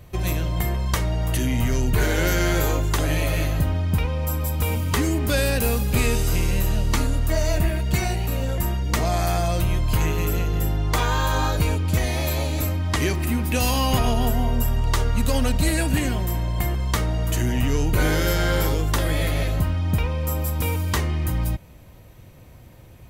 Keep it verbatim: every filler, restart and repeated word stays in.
To your girlfriend, you better get him. You better get him while you can. While you can. If you don't, you're gonna give him to your girlfriend.